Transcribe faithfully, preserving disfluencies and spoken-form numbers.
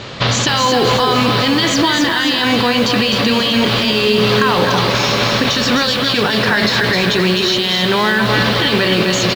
So um, in this one I am going to be doing a owl, which is really cute on cards for graduation or anybody who goes to